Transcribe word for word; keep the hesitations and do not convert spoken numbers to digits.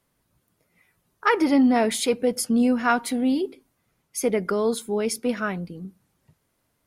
"I didn't know shepherds knew how to read," said a girl's voice behind him.